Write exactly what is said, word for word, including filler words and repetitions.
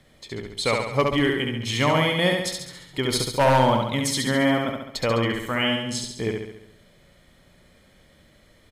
too. So hope you're enjoying it. Give us a follow on Instagram. Tell your friends if